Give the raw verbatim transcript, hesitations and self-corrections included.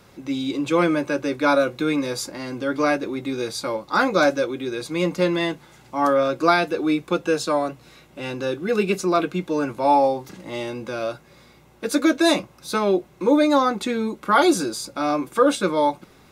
the enjoyment that they've got out of doing this, and they're glad that we do this. So I'm glad that we do this. Me and Tin Man are uh, glad that we put this on, and uh, it really gets a lot of people involved, and uh, it's a good thing. So moving on to prizes. Um, first of all,